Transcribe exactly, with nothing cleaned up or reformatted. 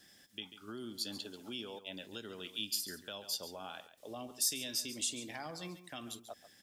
big grooves into the wheel, and it literally eats your belts alive. Along with the C N C machined housing comes